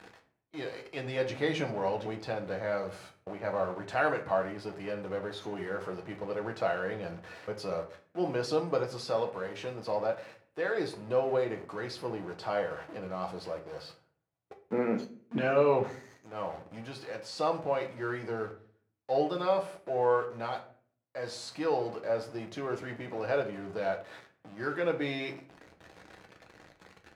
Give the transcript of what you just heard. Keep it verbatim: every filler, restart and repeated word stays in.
in the education world, we tend to have, we have our retirement parties at the end of every school year for the people that are retiring, and it's a, we'll miss them, but it's a celebration, it's all that. There is no way to gracefully retire in an office like this. Mm. No. No. You just, at some point, you're either old enough or not as skilled as the two or three people ahead of you that you're going to be